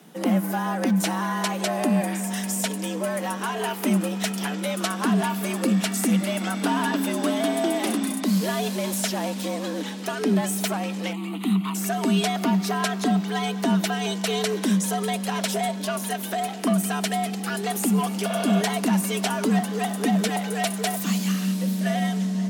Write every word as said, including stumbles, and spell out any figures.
Never retire. See the world a holla for we. Tell them a holla for we. See them a ball for we. Lightning striking, thunder's frightening. So we ever charge up like a Viking. So make a tread just a fake us a bed. And them smoke you like a cigarette. Red, red, red, red, red. Fire. The flame.